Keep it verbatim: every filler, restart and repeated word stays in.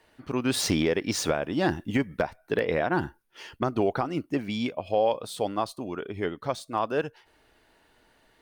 producerar i Sverige, ju bättre är det. Men då kan inte vi ha sådana stora höga kostnader